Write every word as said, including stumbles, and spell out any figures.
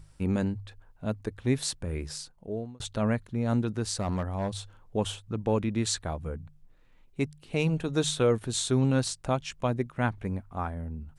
He meant at the cliff's base, almost directly under the summer house, was the body discovered. It came to the surface soon as touched by the grappling iron.